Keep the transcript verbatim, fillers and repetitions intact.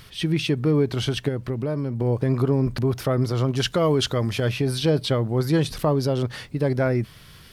Rzeczywiście były troszeczkę problemy, bo ten grunt był w trwałym zarządzie szkoły, szkoła musiała się zrzec, trzeba było zdjąć trwały zarząd i tak dalej.